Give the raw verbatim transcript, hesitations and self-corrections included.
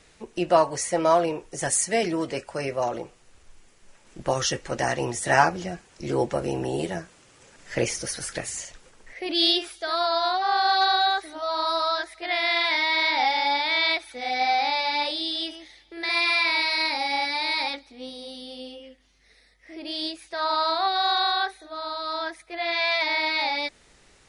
i Bogu se molim za sve ljude koji volim. Bože, podari im zdravlja, ljubavi i mira. Hristos Vaskrese. Hristos Vaskrese iz mrtvih. Hristos